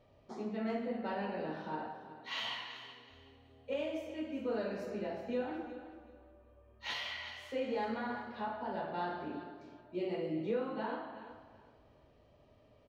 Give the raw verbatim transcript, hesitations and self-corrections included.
Simplemente para relajar. Este tipo de respiración se llama Kapalabhati. Viene del yoga